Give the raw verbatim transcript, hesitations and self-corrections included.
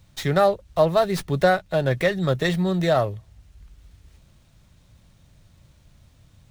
el va disputar en aquell mateix Mundial.